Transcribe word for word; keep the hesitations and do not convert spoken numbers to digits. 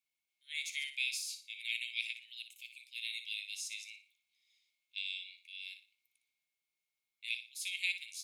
I try our best. I mean, I know I haven't really fucking played anybody this season, um, but yeah, we'll see what happens.